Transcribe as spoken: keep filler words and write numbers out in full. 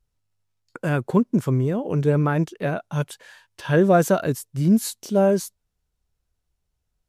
äh, Kunden von mir und der meint, er hat teilweise als Dienstleister